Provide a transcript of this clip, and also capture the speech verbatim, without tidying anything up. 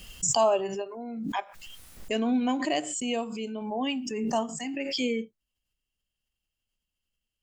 histórias. Eu não, eu não, não cresci ouvindo muito, então sempre que